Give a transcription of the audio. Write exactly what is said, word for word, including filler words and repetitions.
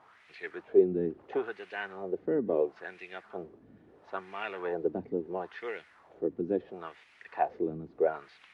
between the Tuatha De Danann and the Firbolgs, ending up on some mile away in the Battle of Moytura for possession of the castle and its grounds.